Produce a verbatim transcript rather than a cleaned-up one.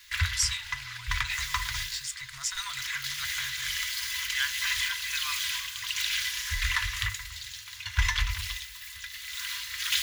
بيبسي والحلو كمان تشيز كيك مثلا، ولا تحب اجيب لك حاجه تانية؟ يعني ماشي هات الحلو على